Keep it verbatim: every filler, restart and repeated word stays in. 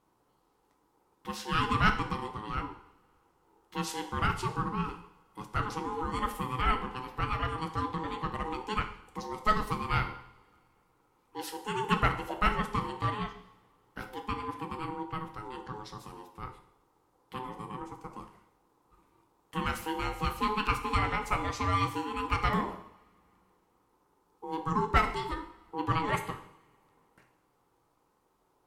Que si hay debate territorial, que si por H o por B estamos en un modelo federal, porque en España hablamos de Estado autonómico, pero es mentira, pues un Estado federal. Y si tienen que participar los territorios, es que tenemos que tener muy claros también como socialistas que nos debemos esta tierra. Que la financiación de Castilla-La Mancha no se va a decidir en Cataluña, ni por un partido, ni por el nuestro.